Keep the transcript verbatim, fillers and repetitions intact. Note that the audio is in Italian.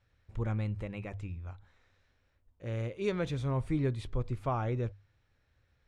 puramente negativa. Eh, io invece sono figlio di Spotify, del